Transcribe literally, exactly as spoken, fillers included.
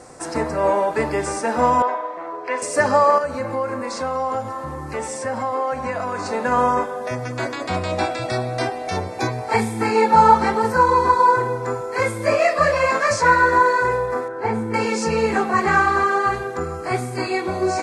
کتاب قصه ها، قصه های پرنشاط، قصه های آشنا. قصه باغ بزرگ، قصه گل قشنگ، قصه شیر و پلنگ، قصه موش